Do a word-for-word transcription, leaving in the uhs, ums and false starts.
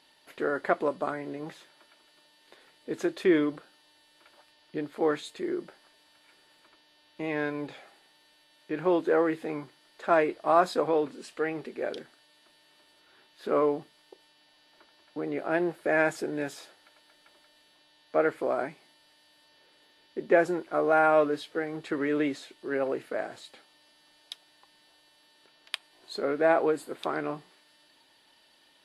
after a couple of bindings. It's a tube, enforced tube, and it holds everything tight, also holds the spring together. So when you unfasten this butterfly, it doesn't allow the spring to release really fast. So that was the final